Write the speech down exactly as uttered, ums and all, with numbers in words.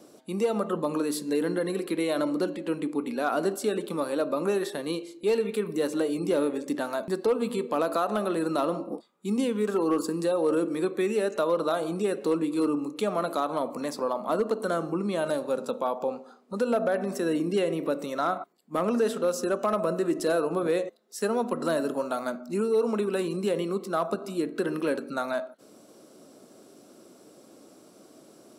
India மற்றும் பங்களாதேஷ் இந்த இரண்டு அணிகளுக்கு இடையேயான முதல் டி டுவெண்டி போட்டியில அதிர்ச்சி அளிக்கும் வகையில பங்களாதேஷ் அணி ஏழு விக்கெட் வித்தியாசத்துல இந்தியாவை வீழ்த்திட்டாங்க. இந்த தோல்விக்கு பல காரணங்கள் இருந்தாலும் இந்திய வீரர் ஒருவர் செஞ்ச ஒரு மிகப்பெரிய தவறு தான் இந்திய தோல்விக்கு ஒரு முக்கியமான காரணம் அப்படின்னே சொல்லலாம். அது பத்தின முழுமையான விவரத்தை பார்ப்போம். முதல்ல பேட்டிங் செய்த இந்திய அணி பாத்தீங்கன்னா பங்களாதேஷோட சிறப்பான பந்து வீச்சை ரொம்பவே சிரமப்பட்டு தான் எதிர்கொண்டாங்க. இருபது ஓவர் முடிவில் இந்திய அணி நூத்தி நாற்பத்தி எட்டு ரன்கள் எடுத்திருந்தாங்க.